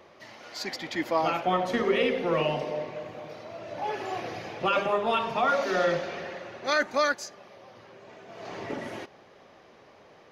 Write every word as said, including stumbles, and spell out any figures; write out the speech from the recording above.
sixty-two five. Platform two, April. Platform one, Parker. All right, Parks.